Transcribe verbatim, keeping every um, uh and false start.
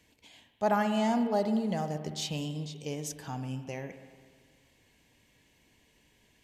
But I am letting you know that the change is coming. There